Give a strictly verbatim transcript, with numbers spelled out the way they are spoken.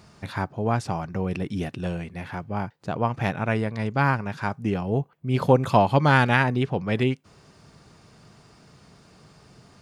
นะครับเพราะว่าสอนโดยละเอียดเลยนะครับว่าจะวางแผนอะไรยังไงบ้างนะครับเดี๋ยวมีคนขอเข้ามานะอันนี้ผมไม่ได้